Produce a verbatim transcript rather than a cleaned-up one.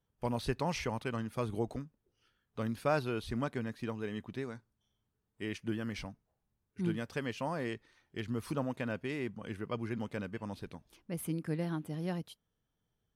Pendant sept ans, je suis rentré dans une phase gros con. Dans une phase, euh, c'est moi qui ai un accident, vous allez m'écouter, ouais. Et je deviens méchant. Je mmh. deviens très méchant et, et je me fous dans mon canapé et, et je ne vais pas bouger de mon canapé pendant sept ans. Bah, c'est une colère intérieure et tu